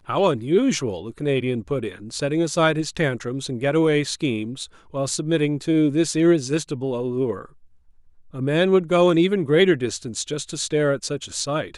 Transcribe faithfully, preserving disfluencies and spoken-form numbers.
"How unusual," the Canadian put in, setting aside his tantrums and getaway schemes while submitting to this irresistible allure. "A man would go an even greater distance just to stare at such a sight."